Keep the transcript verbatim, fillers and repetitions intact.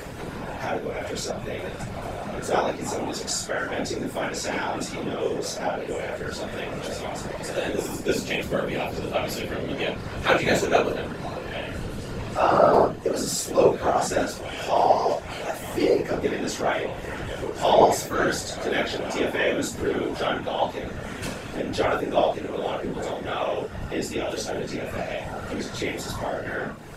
how to go after something. It's not like it's someone who's experimenting to find a sound. He knows how to go after something, which is awesome. And this is this changed for me opposite, obviously, from yeah. How did you guys end up with him? Um, it was a slow process. Paul, I think I'm getting this right. Paul's first connection with T F A was through John Galkin. And Jonathan Galkin, who a lot of people don't know, is the other side of T F A. He was James's partner.